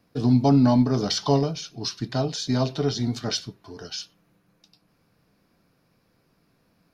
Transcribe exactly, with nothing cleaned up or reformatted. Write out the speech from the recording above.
Disposa d'un bon nombre d'escoles, hospitals i altres infraestructures.